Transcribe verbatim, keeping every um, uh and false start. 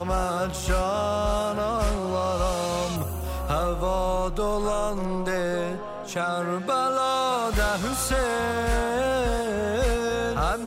Ahmet Şan ağlaram, hava dolandı Kerbela'da Hüseyin.